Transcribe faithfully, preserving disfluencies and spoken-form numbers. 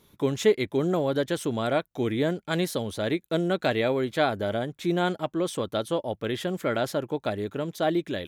एकुणशे एकोणव्वदाच्या सुमाराक कोरियन आनी संवसारीक अन्न कार्यावळीच्या आदारान चीनान आपलो स्वताचो ऑपरेशन फ्लडासारको कार्यक्रम चालीक लायलो.